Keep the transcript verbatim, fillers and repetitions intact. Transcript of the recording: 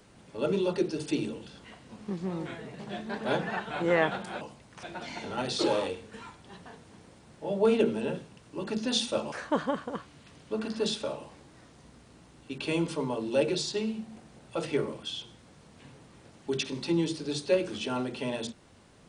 Well, let me look at the field. Mm-hmm. Right? Yeah. And I say, oh, wait a minute. Look at this fellow. Look at this fellow. He came from a legacy of heroes, which continues to this day, because John McCain has